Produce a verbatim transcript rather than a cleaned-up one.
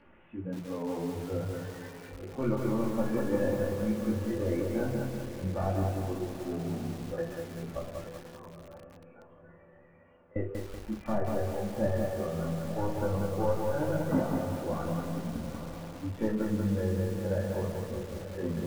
chiudendo quello che volevo far vedere in questi days in varie evoluzioni presenti e si fa il comparison quarter on quarter e annual dicendo che il record